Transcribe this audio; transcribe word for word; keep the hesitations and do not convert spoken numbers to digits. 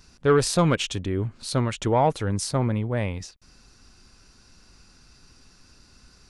There was so much to do, so much to alter in so many ways.